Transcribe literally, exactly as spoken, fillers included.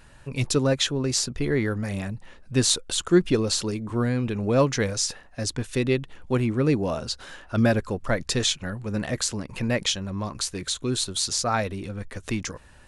intellectually superior man, this scrupulously groomed and well-dressed as befitted what he really was, a medical practitioner with an excellent connection amongst the exclusive society of a cathedral.